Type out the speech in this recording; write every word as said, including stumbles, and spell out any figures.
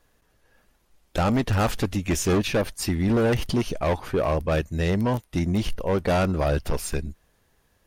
Damit haftet die Gesellschaft zivilrechtlich auch für Arbeitnehmer, die nicht Organwalter sind.